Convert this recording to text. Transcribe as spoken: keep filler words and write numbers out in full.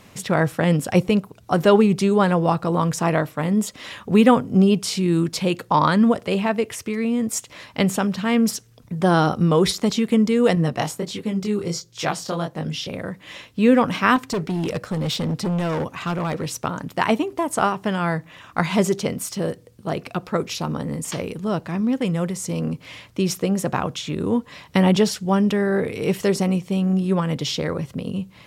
To our friends, I think although we do want to walk alongside our friends, we don't need to take on what they have experienced. And sometimes the most that you can do and the best that you can do is just to let them share. You don't have to be a clinician to know how do I respond. I think that's often our, our hesitance to like approach someone and say, look, I'm really noticing these things about you, and I just wonder if there's anything you wanted to share with me.